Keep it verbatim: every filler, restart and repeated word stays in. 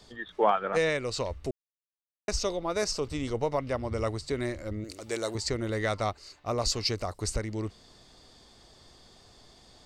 di squadra. Eh, lo so. Adesso come adesso ti dico, poi parliamo della questione, ehm, della questione legata alla società, questa rivoluzione.